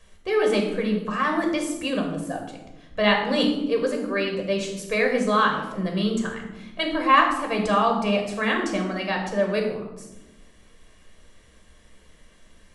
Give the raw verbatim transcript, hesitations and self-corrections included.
There was a pretty violent dispute on the subject, but at length it was agreed that they should spare his life in the meantime, and perhaps have a dog dance round him when they got to their wigwams.